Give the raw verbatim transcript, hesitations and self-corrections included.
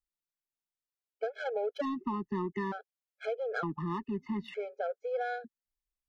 梗係冇揸貨就㗎，睇件牛扒嘅尺寸就知啦。